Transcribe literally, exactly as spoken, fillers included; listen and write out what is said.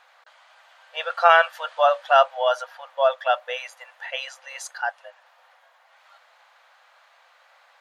Abercorn Football Club was a football club based in Paisley, Scotland.